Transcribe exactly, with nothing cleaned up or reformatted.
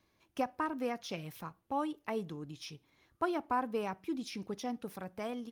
che apparve a Cefa, poi ai dodici, poi apparve a più di cinquecento fratelli